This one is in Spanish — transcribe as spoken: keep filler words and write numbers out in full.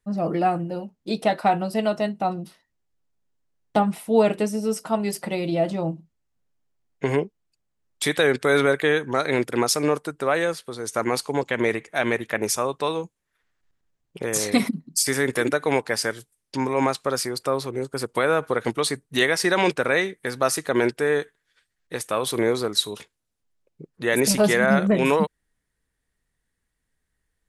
Estamos hablando y que acá no se noten tan, tan fuertes esos cambios, creería yo. Ujú. Sí, también puedes ver que ma- entre más al norte te vayas, pues está más como que ameri- americanizado todo. Eh, sí se intenta como que hacer lo más parecido a Estados Unidos que se pueda. Por ejemplo, si llegas a ir a Monterrey, es básicamente Estados Unidos del Sur. Ya ni Estados Unidos siquiera del Sur. uno,